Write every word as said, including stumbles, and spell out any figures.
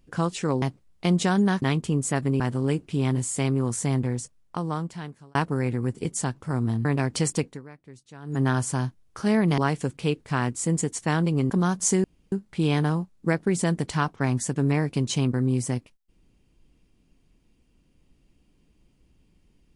Cultural Ep, and John Knock nineteen seventy by the late pianist Samuel Sanders, a longtime collaborator with Itzhak Perlman and artistic directors John Manasseh, clarinet. Life of Cape Cod since its founding in Komatsu, piano, represent the top ranks of American chamber music.